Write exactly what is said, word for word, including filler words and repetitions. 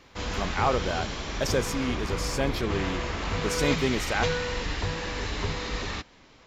come out of that. S S E is essentially the same thing as S A T.